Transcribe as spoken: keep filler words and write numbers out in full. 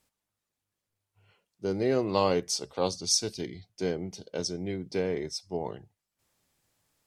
The neon lights across the city dimmed as a new day is born.